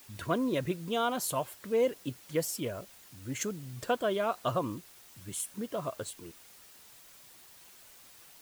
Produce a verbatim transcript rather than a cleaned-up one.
ध्वन्यभिज्ञानसाफ्ट्वेर् इत्यस्य विशुद्धतया अहं विस्मितः अस्मि।